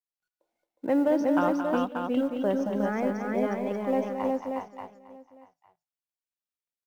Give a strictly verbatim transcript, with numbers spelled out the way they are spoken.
Members of Fleet will personalize their necklace as